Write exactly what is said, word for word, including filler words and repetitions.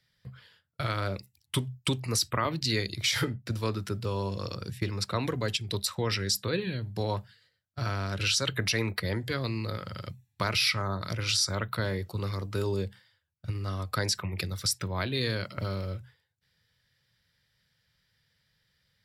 Тут, тут насправді, якщо підводити до фільму з Камбербетчем, тут схожа історія, бо режисерка Джейн Кемпіон, перша режисерка, яку нагородили на Каннському кінофестивалі,